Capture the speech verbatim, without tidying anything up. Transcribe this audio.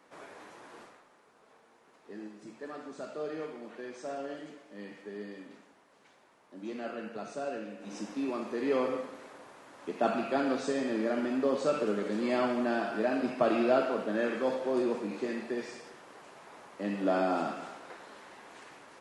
El sistema acusatorio, como ustedes saben, este, viene a reemplazar el inquisitivo anterior, que está aplicándose en el Gran Mendoza, pero que tenía una gran disparidad por tener dos códigos vigentes en la